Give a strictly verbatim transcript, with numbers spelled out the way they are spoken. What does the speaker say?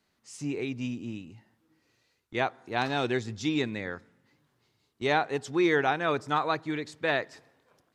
C A D E. Yep, yeah, I know, there's a G in there. Yeah, it's weird. I know, it's not like you would expect.